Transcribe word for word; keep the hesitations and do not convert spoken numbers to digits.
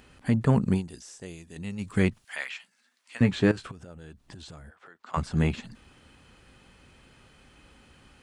I don't mean to say that any great passion can exist without a desire for consummation.